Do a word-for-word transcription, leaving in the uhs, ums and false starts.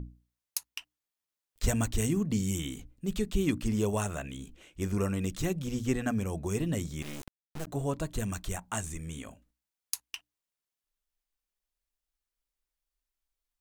Kĩama kĩa U D A nĩkĩo kĩiyũkirie wathani gĩthurano-inĩ kĩa ngiri igĩrĩ na mĩrongo ĩrĩ na igĩrĩ na kũhota kĩama kĩa Azimio.